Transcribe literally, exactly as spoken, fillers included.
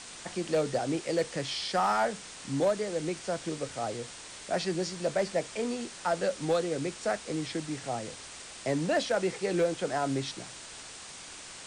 Rashi this is the base like any other Modeh or Miktzat, and he should be chayav. And this Rabbi Chia learns from our Mishnah.